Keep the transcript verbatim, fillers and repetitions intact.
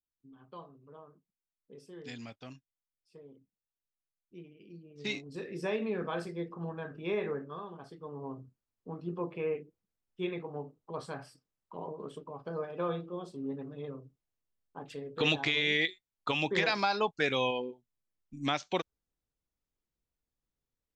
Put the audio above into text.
Matón, bro. Ese, El matón. sí. Y, y Sí, Z- Zaimi me parece que es como un antihéroe, ¿no? Así como un tipo que tiene como cosas, como su costado heroico, si bien es medio H D P como también. que, como que era Pero malo, pero más por